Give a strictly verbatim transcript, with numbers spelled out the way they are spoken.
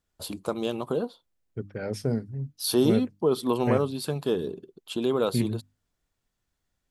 Brasil también, ¿no crees? ¿Qué te hace? Bueno, Sí, pues los números dicen que Chile y Brasil. chile.